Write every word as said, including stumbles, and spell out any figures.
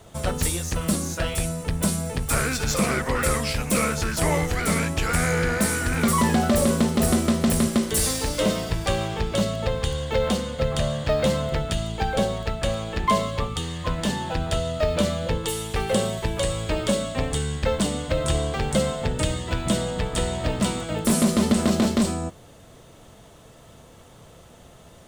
Dat zie je zo zijn. This is evolution, this is what we can.